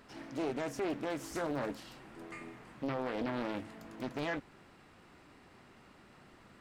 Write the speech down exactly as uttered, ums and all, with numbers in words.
Dude, that's it. That's so much. No way, no way. You think